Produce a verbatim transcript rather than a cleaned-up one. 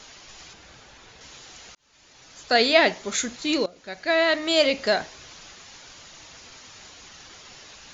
стоять пошутила какая америка